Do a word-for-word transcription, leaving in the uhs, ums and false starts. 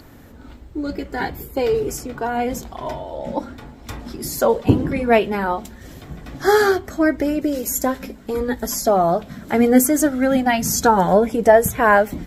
Look at that face, you guys. Oh, he's so angry right now. Ah, poor baby, stuck in a stall. I mean, this is a really nice stall. He does have